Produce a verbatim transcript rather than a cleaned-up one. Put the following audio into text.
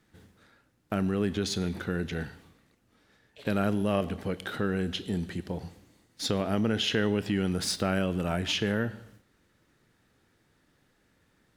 I'm really just an encourager. And I love to put courage in people. So I'm going to share with you in the style that I share.